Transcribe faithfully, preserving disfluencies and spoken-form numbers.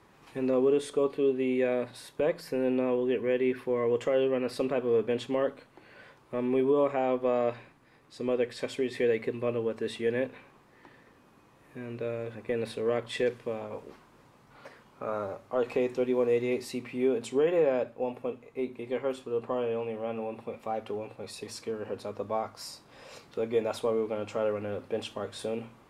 And uh, we'll just go through the uh, specs, and then uh, we'll get ready for, we'll try to run a, some type of a benchmark. Um, we will have uh, some other accessories here that you can bundle with this unit. And uh, again, it's a Rockchip uh, uh, R K thirty-one eighty-eight C P U. It's rated at one point eight gigahertz, but it'll probably only run one point five to one point six gigahertz out the box. So again, that's why we're going to try to run a benchmark soon.